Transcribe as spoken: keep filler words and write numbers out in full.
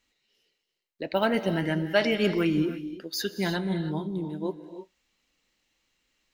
La parole est à Madame Valérie Boyer, pour soutenir l'amendement numéro